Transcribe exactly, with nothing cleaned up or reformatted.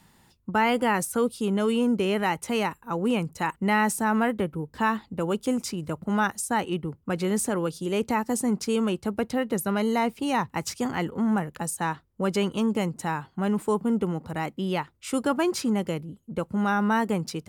Baya ga sauke nauyin da ya rataya a wuyanta na samar da doka da wakilci da kuma sa ido, Majalisar Wakilai ta kasance mai tabbatar da zaman lafiya a cikin al'ummar ƙasa wajen inganta manufofin dimokuraɗiyya, shugabanci na gari da kuma magance